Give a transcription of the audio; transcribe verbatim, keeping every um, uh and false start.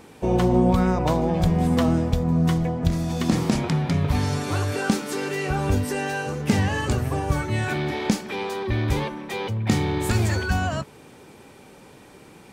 Oh, I'm on fire. Welcome to the Hotel California. Such a love.